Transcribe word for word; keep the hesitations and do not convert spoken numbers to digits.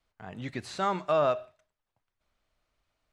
Right? You could sum up